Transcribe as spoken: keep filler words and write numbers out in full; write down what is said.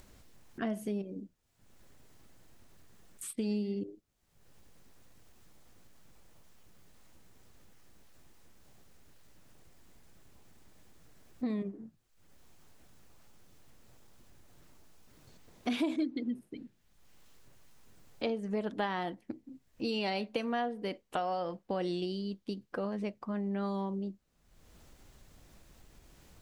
Así, sí, mm. Sí, es verdad. Y hay temas de todo, políticos, económicos.